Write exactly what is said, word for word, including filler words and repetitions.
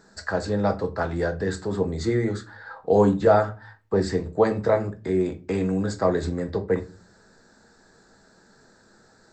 casi en la totalidad de estos homicidios, hoy ya pues se encuentran eh, en un establecimiento penitenciario.